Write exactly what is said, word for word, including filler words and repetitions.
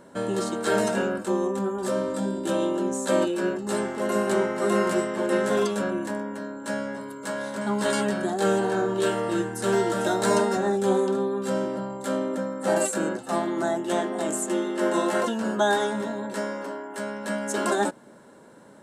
di situ ko busy mo pagpapalit. And when you're down, leave me to the dawn again. I said, oh my God, I see you walking by.